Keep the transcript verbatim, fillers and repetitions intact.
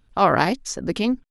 "All right," said the king.